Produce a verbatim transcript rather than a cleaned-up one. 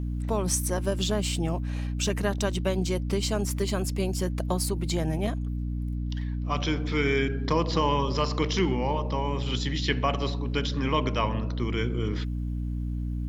W Polsce we wrześniu przekraczać będzie tysiąc do tysiąca pięciuset osób dziennie? A czy to, co zaskoczyło, to rzeczywiście bardzo skuteczny lockdown, który